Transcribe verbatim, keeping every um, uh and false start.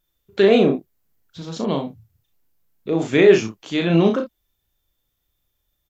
tenho sensação não. Eu vejo que ele nunca